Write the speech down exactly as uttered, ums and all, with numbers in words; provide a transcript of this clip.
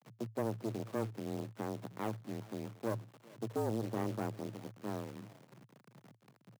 Instead of keeping close to me and trying to oust me from the ship, the two of you gone back into the tower.